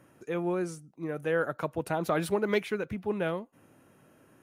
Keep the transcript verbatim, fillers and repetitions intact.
it was, you know, there a couple times. So I just wanted to make sure that people know.